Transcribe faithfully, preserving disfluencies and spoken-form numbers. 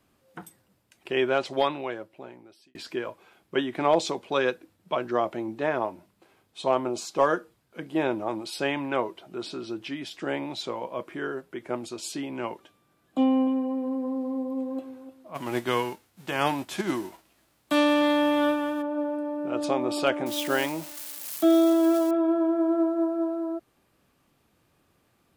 Okay, that's one way of playing the C scale. But you can also play it by dropping down. So I'm going to start again on the same note. This is a G string, so up here it becomes a C note. I'm going to go down two. That's on the second string.